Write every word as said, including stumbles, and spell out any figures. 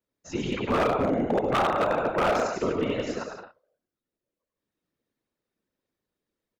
zihirwa mu ngoma rwasiro neza.